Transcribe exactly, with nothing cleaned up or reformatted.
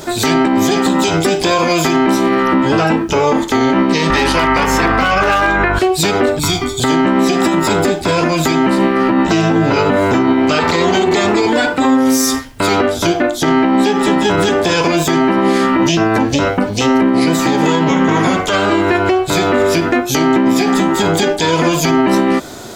Zut, zut, zut, zut, zut, la tortue est déjà passée par là. Zut, zut, zut, zut, zut, zut, zut, il ne faut pas qu'elle gagne la course. Zut, zut, zut, zut, zut, zut, zut, zut, vite, vite, vite, je suis vraiment en retard. Zut, zut, zut, zut, zut, zut, zut, zut.